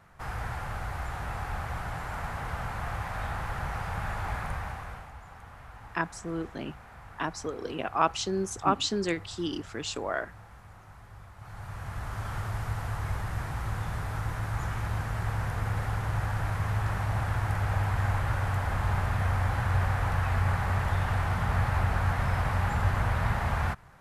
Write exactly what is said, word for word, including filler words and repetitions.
Absolutely. Absolutely, yeah, options Mm. options are key for sure.